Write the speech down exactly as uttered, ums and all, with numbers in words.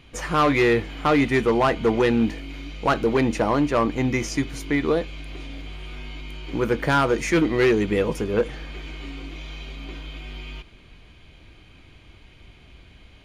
It's how you how you do the like the wind like the wind challenge on Indy Super Speedway with a car that shouldn't really be able to do it.